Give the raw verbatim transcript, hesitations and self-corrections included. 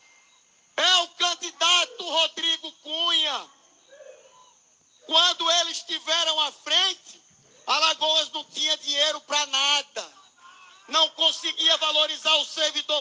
É o candidato Rodrigo Cunha. Quando eles estiveram à frente, Alagoas não tinha dinheiro para nada. Não conseguia valorizar o servidor